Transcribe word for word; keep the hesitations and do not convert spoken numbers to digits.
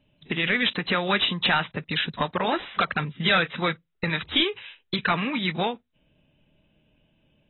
В перерыве, что тебе очень часто пишут вопрос, как там сделать свой эн эф ти и кому его